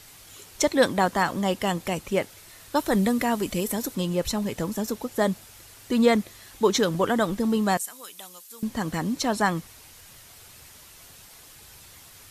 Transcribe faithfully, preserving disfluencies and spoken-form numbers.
Chất lượng đào tạo ngày càng cải thiện, góp phần nâng cao vị thế giáo dục nghề nghiệp trong hệ thống giáo dục quốc dân. Tuy nhiên, Bộ trưởng Bộ Lao động Thương binh và Xã hội Đào Ngọc Dung thẳng thắn cho rằng